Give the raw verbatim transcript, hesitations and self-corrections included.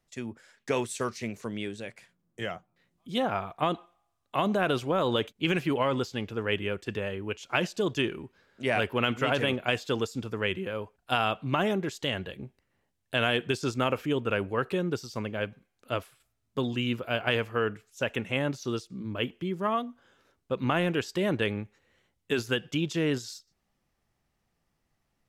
to go searching for music. Yeah. Yeah. On on that as well, like, even if you are listening to the radio today, which I still do, yeah, like when I'm driving, I still listen to the radio. Uh, my understanding, and I this is not a field that I work in, this is something I I've, believe I, I have heard secondhand, so this might be wrong, but my understanding is that D Js